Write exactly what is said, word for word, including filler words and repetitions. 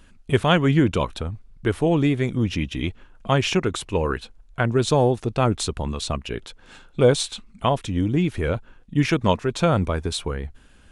If I were you, Doctor, before leaving Ujiji, I should explore it and resolve the doubts upon the subject, lest, after you leave here, you should not return by this way.